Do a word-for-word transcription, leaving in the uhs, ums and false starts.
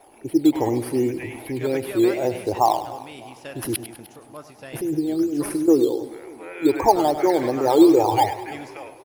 这是被孔医师今天十月二十号，一起今天医师又有有空来跟我们聊一聊哦。